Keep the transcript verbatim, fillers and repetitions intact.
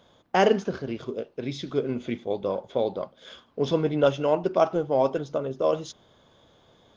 ernstige risiko in vir die valdam. Ons sal met die Nasionale Departement van Water en Sanitasie